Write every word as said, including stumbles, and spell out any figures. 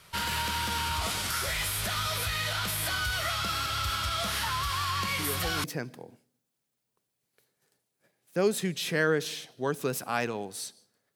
Your holy temple. Those who cherish worthless idols